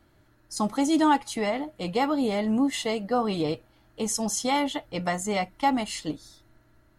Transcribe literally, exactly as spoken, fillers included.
Son président actuel est Gabriel Moshe Gorier et son siège est basé à Kameshli.